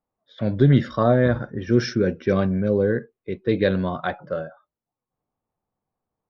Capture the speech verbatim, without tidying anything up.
Son demi-frère Joshua John Miller est également acteur.